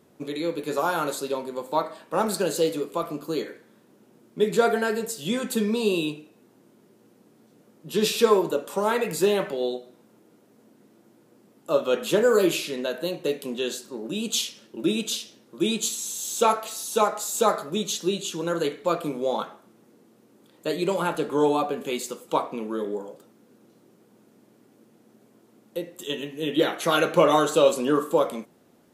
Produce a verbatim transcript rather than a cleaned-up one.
video because I honestly don't give a fuck, but I'm just gonna say to it fucking clear. McJuggernuggets, you to me just show the prime example of a generation that think they can just leech, leech, leech, suck, suck, suck, leech, leech whenever they fucking want. That you don't have to grow up and face the fucking real world. It, it, it, yeah, try to put ourselves in your fucking